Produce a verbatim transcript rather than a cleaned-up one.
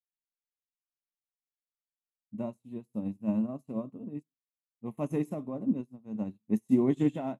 Dar sugestões, né. Nossa, eu adorei. Eu vou fazer isso agora mesmo, na verdade. Ver se hoje eu já